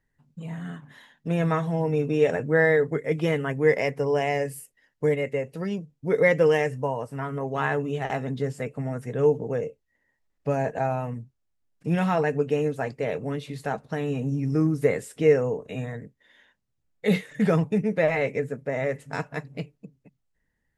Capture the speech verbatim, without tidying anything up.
Yeah. Me and my homie, we at like we're, we're again like we're at the last we're at that three we're at the last boss, and I don't know why we haven't just said come on, let's get it over with. But um, you know how like with games like that, once you stop playing, you lose that skill, and going back is a bad time.